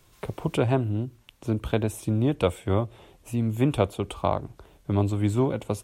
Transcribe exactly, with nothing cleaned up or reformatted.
Kaputte Hemden sind prädestiniert dafür, sie im Winter zu tragen, wenn man sowieso etwas